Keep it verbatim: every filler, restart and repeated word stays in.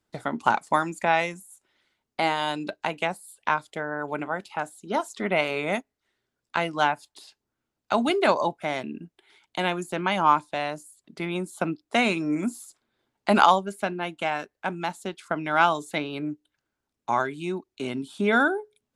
different platforms, guys. And I guess after one of our tests yesterday, I left a window open and I was in my office doing some things. And all of a sudden I get a message from Narelle saying, "Are you in here?"